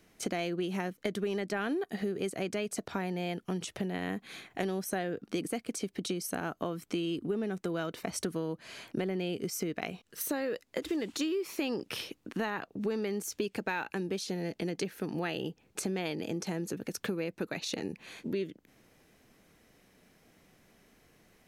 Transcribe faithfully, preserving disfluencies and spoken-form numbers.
Today we have Edwina Dunn, who is a data pioneer and entrepreneur, and also the executive producer of the Women of the World Festival, Melanie Usube. So, Edwina, do you think that women speak about ambition in a different way to men in terms of, I guess, career progression? We've